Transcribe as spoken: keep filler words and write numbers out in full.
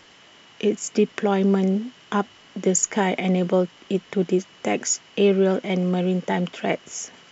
Its deployment up the sky enabled IT to detect aerial and maritime threats.